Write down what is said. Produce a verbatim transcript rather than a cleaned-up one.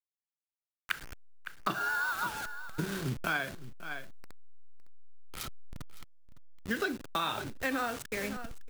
Alright, alright. You're like, ah. I know, it's scary.